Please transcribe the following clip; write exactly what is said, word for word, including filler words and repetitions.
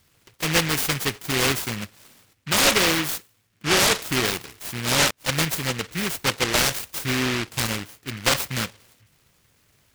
And then this sense of curation. Nowadays, we're all curators, you know. I mentioned in the piece that the last two kind of investment